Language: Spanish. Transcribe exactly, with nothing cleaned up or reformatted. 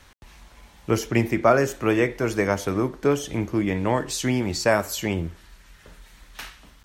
Los principales proyectos de gasoductos incluyen Nord Stream y South Stream.